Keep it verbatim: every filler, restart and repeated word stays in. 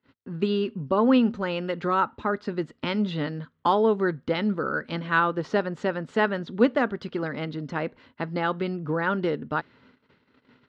the Boeing plane that dropped parts of its engine all over Denver, and how the seven seventy-sevens with that particular engine type have now been grounded by